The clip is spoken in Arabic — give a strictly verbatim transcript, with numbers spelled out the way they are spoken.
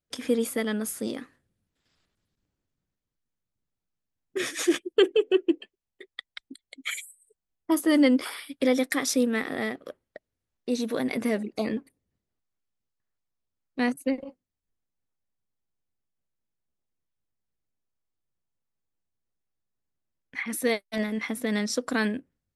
كيف رسالة نصية؟ حسنا، إلى اللقاء شيماء. يجب أن أذهب الآن. مع السلامة. حسنا حسنا، شكرا.